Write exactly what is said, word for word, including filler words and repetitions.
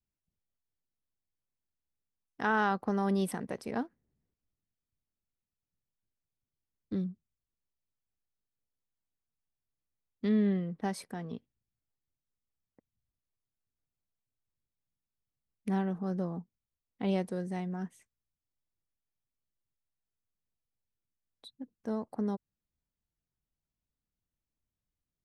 ああ、このお兄さんたちが。うん。うん、確かに。なるほど。ありがとうございます。ちょっと、この